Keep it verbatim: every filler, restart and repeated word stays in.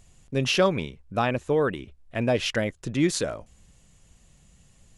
Then show me thine authority and thy strength to do so.